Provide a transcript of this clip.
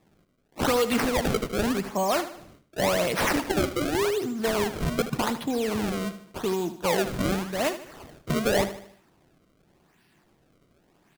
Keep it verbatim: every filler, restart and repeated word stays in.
So this is what it's been before. Uh, secretly, they planning to go from there, but